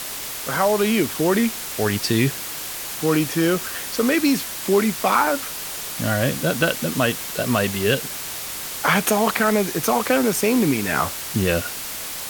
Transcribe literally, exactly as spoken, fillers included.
How old are you? forty? forty-two. forty-two. So maybe he's forty-five. All right. That that that might that might be it. It's all kind of it's all kind of the same to me now. Yeah.